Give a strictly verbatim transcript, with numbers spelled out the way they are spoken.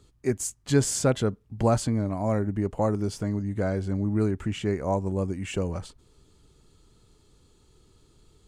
it's just such a blessing and an honor to be a part of this thing with you guys, and we really appreciate all the love that you show us.